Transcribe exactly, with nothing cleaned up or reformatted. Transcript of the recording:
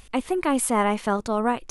I think I said I felt alright.